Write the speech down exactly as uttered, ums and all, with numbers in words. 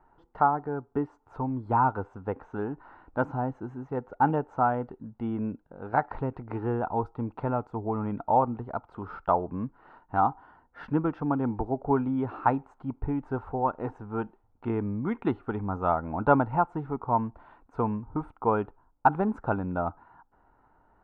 Tage bis zum Jahreswechsel. Das heißt, es ist jetzt an der Zeit, den Raclette-Grill aus dem Keller zu holen und ihn ordentlich abzustauben. Ja, schnibbelt schon mal den Brokkoli, heizt die Pilze vor. Es wird gemütlich, würde ich mal sagen. Und damit herzlich willkommen zum Hüftgold Adventskalender.